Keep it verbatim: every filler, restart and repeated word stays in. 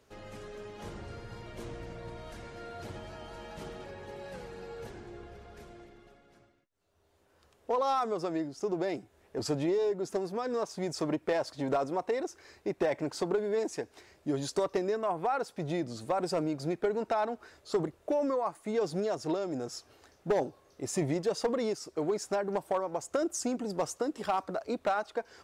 Olá, meus amigos, tudo bem? Eu sou o Diego, estamos mais no nosso vídeo sobre pesca, atividades mateiras e técnicas de sobrevivência. E hoje estou atendendo a vários pedidos, vários amigos me perguntaram sobre como eu afio as minhas lâminas. Bom, esse vídeo é sobre isso. Eu vou ensinar de uma forma bastante simples, bastante rápida e prática